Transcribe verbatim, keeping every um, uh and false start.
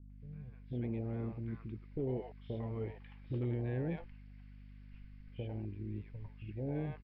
Swinging round to the port side side area. Change the opposite there.